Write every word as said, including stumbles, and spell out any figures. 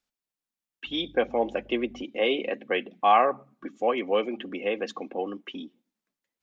P performs activity A at rate R before evolving to behave as component P.